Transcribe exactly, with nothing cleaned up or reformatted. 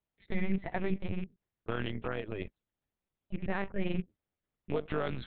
experience everything. Burning brightly. Exactly. What drugs